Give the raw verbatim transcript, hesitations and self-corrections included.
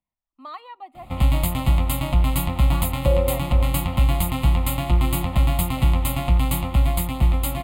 Mayabazar